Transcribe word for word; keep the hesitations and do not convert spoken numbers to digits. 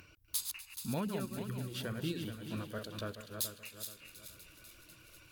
Moja ukijumlisha mbili unapata tatu.